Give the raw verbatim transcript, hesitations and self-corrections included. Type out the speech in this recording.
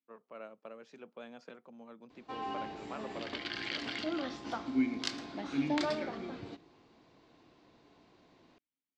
para, para ver si le pueden hacer como algún tipo para calmarlo, para basta. Basta.